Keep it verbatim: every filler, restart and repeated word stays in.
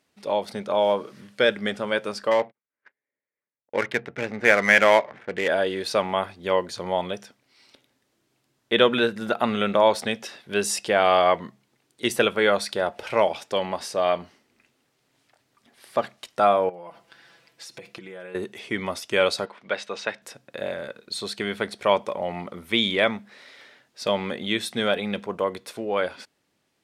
avsnitt av badmintonvetenskap. Orkar inte presentera mig idag, för det är ju samma jag som vanligt. Idag blir det ett lite annorlunda avsnitt. Vi ska, istället för att jag ska prata om massa fakta och spekulera i hur man ska göra saker på bästa sätt, eh, så ska vi faktiskt prata om V M som just nu är inne på dag två.